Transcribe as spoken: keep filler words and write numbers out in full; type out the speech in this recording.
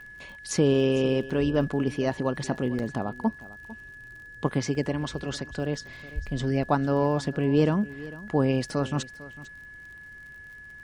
se prohíbe en publicidad igual que se ha prohibido el tabaco. Porque sí que tenemos otros sectores que en su día cuando se prohibieron, pues todos nos